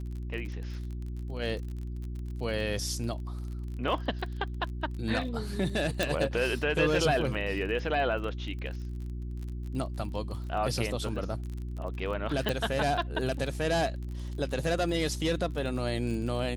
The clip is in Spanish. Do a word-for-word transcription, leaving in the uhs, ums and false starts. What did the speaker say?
¿Qué dices? Pues, pues no. ¿No? No. Bueno, entonces, entonces debe ser la del fue... medio, debe ser la de las dos chicas. No, tampoco. Ah, okay, esas dos entonces... son verdad. Ok, bueno. La tercera, la tercera, la tercera también es cierta, pero no en, no en